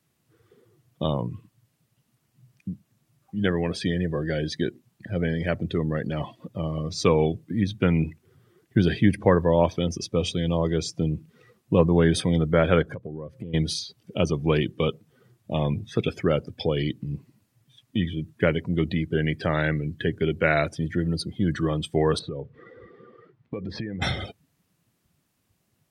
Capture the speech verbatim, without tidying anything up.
Um, you never want to see any of our guys get have anything happen to them right now. Uh, so he's been he was a huge part of our offense, especially in August, and loved the way he was swinging the bat. Had a couple rough games as of late, but um, such a threat at the plate, and he's a guy that can go deep at any time and take good at bats, and he's driven in some huge runs for us. So love to see him